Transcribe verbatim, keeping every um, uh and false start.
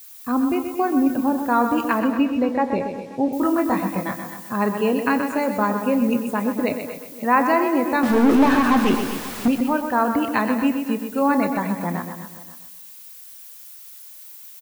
ᱟᱢᱵᱮᱫᱠᱚᱨ ᱢᱤᱫᱦᱚᱲ ᱠᱟᱹᱣᱰᱤ ᱟᱹᱨᱤᱵᱤᱫ ᱞᱮᱠᱟᱛᱮ ᱩᱯᱨᱩᱢᱮ ᱛᱟᱦᱮᱸᱠᱟᱱᱟ ᱟᱨ ᱜᱮᱞ ᱟᱨᱮᱥᱟᱭ ᱵᱟᱨᱜᱮᱞ ᱢᱤᱛ ᱥᱟᱹᱦᱤᱛ ᱨᱮ ᱨᱟᱡᱽᱟᱹᱨᱤ ᱱᱮᱛᱟ ᱦᱩᱭᱩᱜ ᱞᱟᱦᱟ ᱦᱟᱹᱵᱤᱡ ᱢᱤᱫᱦᱚᱲ ᱠᱟᱹᱣᱰᱤ ᱟᱹᱨᱤᱵᱤᱫ ᱡᱤᱯᱠᱟᱹᱣᱟᱱᱮ ᱛᱟᱦᱮᱸᱠᱟᱱᱟ ᱾